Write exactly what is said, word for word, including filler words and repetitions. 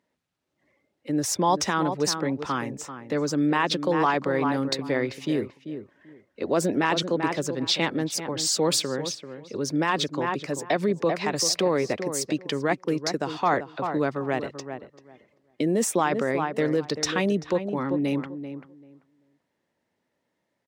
In the small town of Whispering Pines, there was a magical library known to very few. It wasn't magical because of enchantments or sorcerers. It was magical because every book had a story that could speak directly to the heart of whoever read it. In this library, there lived a tiny bookworm named